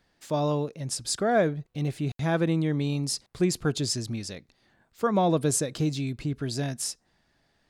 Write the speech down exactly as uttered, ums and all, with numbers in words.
follow, and subscribe. And if you have it in your means, please purchase his music. From all of us at K G U P Presents,